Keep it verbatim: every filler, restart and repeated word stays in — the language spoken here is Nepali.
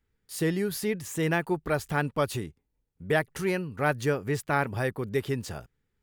सेल्युसिड सेनाको प्रस्थानपछि ब्याक्ट्रियन राज्य विस्तार भएको देखिन्छ।